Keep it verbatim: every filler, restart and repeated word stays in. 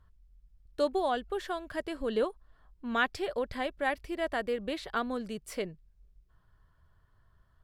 তবু অল্প সংখ্যাতে হলেও মাঠে ওঠায় প্রার্থীরা তাদের বেশ আমল দিচ্ছেন।